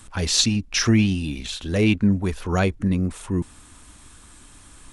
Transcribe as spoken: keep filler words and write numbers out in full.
I see trees laden with ripening fruit.